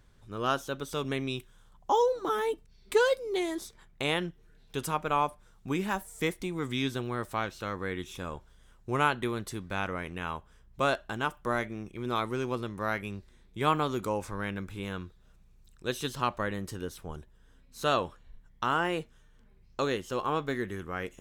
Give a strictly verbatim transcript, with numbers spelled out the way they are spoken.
The last episode made me, oh my goodness. And to top it off, we have fifty reviews and we're a five star rated show. We're not doing too bad right now. But enough bragging, even though I really wasn't bragging. Y'all know the goal for Random P M. Let's just hop right into this one. So, I... Okay, so I'm a bigger dude, right?